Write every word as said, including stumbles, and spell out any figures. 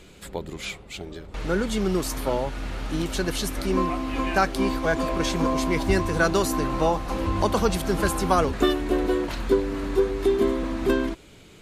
w podróż wszędzie. No ludzi mnóstwo i przede wszystkim takich, o jakich prosimy, uśmiechniętych, radosnych, bo o to chodzi w tym festiwalu.